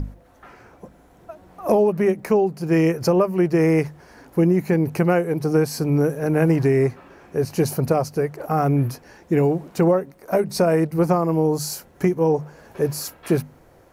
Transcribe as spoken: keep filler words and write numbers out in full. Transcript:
Albeit cold today, it's a lovely day. When you can come out into this in, the, in any day, it's just fantastic. And, you know, to work outside with animals, people, it's just